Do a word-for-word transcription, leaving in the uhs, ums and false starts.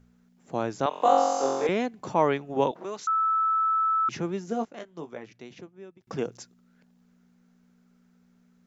For example, survey and coring work will start, nature reserve and no vegetation will be cleared.